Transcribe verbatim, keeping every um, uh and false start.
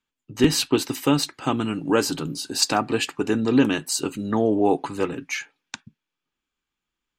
This was the first permanent residence established within the limits of Norwalk village.